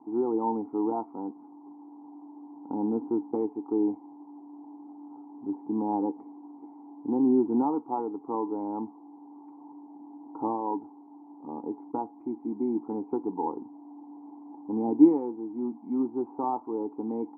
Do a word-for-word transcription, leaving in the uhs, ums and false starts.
is really only for reference. And this is basically the schematic. And then you use another part of the program called uh, Express P C B printed circuit board. And the idea is, is you use this software to make